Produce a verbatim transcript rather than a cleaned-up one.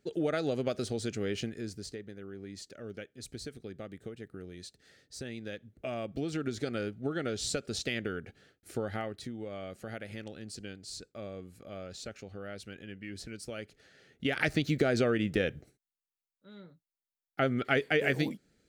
what I love about this whole situation is the statement they released, or that specifically Bobby Kotick released, saying that uh, Blizzard is gonna we're gonna set the standard for how to uh, for how to handle incidents of uh, sexual harassment and abuse. And it's like, yeah, I think you guys already did. Mm. I'm, I I, I think